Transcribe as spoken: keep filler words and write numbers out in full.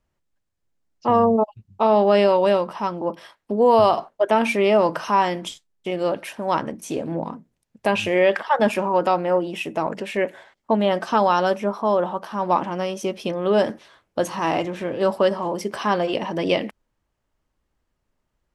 哦像哦，我有我有看过，不过我当时也有看这这个春晚的节目啊。当时看的时候我倒没有意识到，就是后面看完了之后，然后看网上的一些评论，我才就是又回头去看了一眼他的演出。